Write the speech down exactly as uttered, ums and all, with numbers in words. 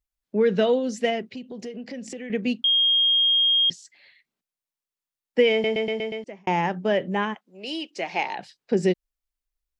were those that people didn't consider to be the to have, but not need to have positions.